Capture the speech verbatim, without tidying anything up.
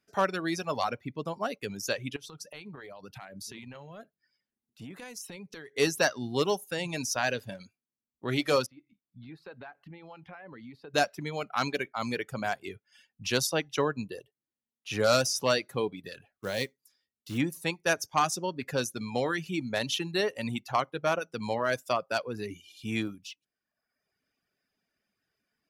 Part of the reason a lot of people don't like him is that he just looks angry all the time. So you know what? Do you guys think there is that little thing inside of him where he goes, you said that to me one time, or you said that to me one, I'm going to, I'm going to come at you just like Jordan did, just like Kobe did. Right. Do you think that's possible? Because the more he mentioned it and he talked about it, the more I thought that was a huge,